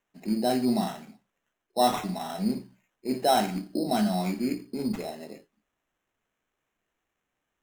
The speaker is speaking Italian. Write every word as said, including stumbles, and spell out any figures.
i tagli umani, quasi umani e tagli umanoidi in genere.